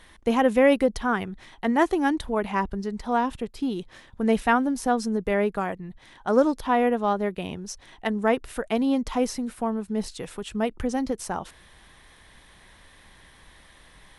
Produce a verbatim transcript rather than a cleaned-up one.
They had a very good time, and nothing untoward happened until after tea, when they found themselves in the berry garden, a little tired of all their games, and ripe for any enticing form of mischief which might present itself.